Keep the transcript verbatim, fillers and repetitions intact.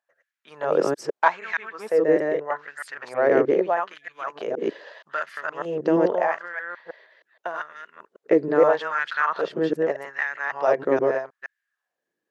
You know, it's, it's, I hate how people say that in reference to me, right? If you like it, you like it. But for me, don't ever um, acknowledge my accomplishments and then that I black girl.